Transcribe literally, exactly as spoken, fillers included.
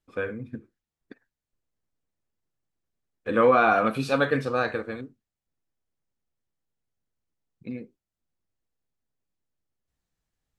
فاهمني؟ اللي هو مفيش اماكن شبهها كده، فاهمني؟ مم.